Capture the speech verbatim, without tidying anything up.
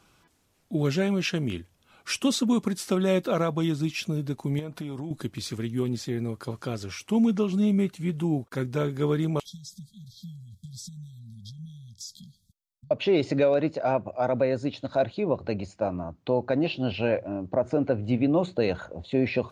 Уважаемый Шамиль, что собой представляют арабоязычные документы и рукописи в регионе Северного Кавказа? Что мы должны иметь в виду, когда говорим о чистых архивах, персональных, джамаатских? Вообще, если говорить об арабоязычных архивах Дагестана, то, конечно же, процентов девяносто их все еще